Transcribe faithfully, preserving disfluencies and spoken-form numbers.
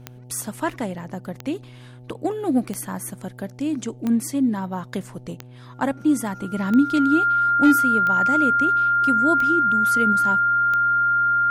سفر کا ارادہ کرتے تو ان لوگوں کے ساتھ سفر کرتے جو ان سے ناواقف ہوتے، اور اپنی ذات گرامی کے لیے ان سے یہ وعدہ لیتے کہ وہ بھی دوسرے مسافر